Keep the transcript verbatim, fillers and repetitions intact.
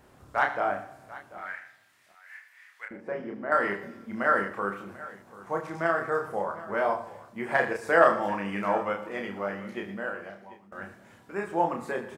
Back die. Back die. When you say you marry, you marry a person, what'd you marry her for? Well, you had the ceremony, you know, but anyway, you didn't marry that woman. But this woman said